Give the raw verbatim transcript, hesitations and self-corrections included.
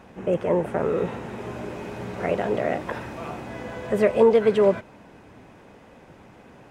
bacon from right under it. Because they're individual